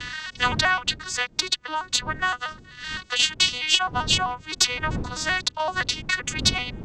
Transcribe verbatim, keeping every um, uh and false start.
No doubt Cosette did belong to another, but she did not show retain of Cosette all that he could retain.